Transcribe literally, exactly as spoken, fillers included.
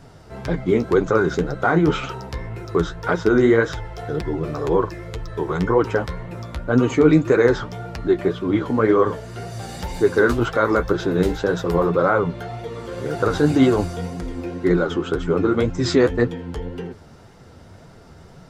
Aquí encuentra destinatarios, pues hace días el gobernador Rubén Rocha anunció el interés de que su hijo mayor de querer buscar la presidencia de Salvador Alvarado. Y ha trascendido que la sucesión del veintisiete